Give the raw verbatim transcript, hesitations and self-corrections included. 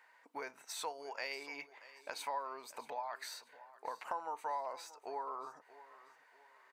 with Sol A as far as the blocks, or permafrost, or